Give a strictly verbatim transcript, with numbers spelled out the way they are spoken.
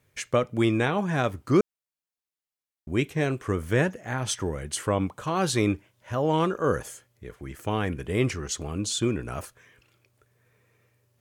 But we now have good. We can prevent asteroids from causing hell on Earth if we find the dangerous ones soon enough.